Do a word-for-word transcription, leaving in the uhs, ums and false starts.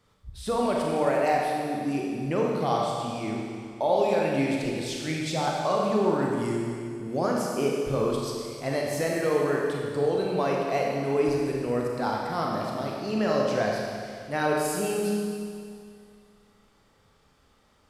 So much more at absolutely no cost to you. All you gotta do is take a screenshot of your review once it posts and then send it over to goldenmike at noise of the north dot com. That's my email address. Now it seems